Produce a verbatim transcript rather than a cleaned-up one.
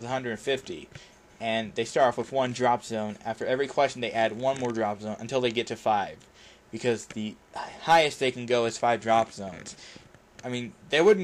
one hundred fifty, and they start off with one drop zone. After every question, they add one more drop zone until they get to five, because the highest they can go is five drop zones. I mean, they wouldn't